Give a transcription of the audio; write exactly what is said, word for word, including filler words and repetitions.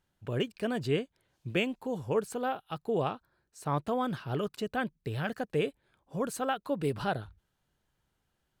ᱵᱟᱹᱲᱤᱡ ᱠᱟᱱᱟ ᱡᱮ ᱵᱮᱝᱠ ᱠᱚ ᱦᱚᱲ ᱥᱟᱞᱟᱜ ᱟᱠᱚᱣᱟᱜ ᱥᱟᱶᱛᱟᱣᱟᱱ ᱦᱟᱞᱚᱛ ᱪᱮᱛᱟᱱ ᱴᱮᱦᱟᱸᱴ ᱠᱟᱛᱮ ᱦᱚᱲ ᱥᱟᱞᱟᱜ ᱠᱚ ᱵᱮᱵᱚᱦᱟᱨᱟ ᱾